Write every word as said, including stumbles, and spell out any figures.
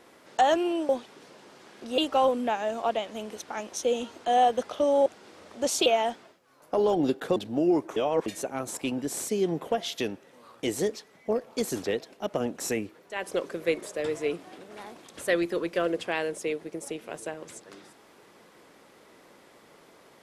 Um, Eagle, no, I don't think it's Banksy. Uh, the claw, the seer. Along the coast, more kids asking the same question. Is it or isn't it a Banksy? Dad's not convinced though, is he? No. So we thought we'd go on a trail and see if we can see for ourselves.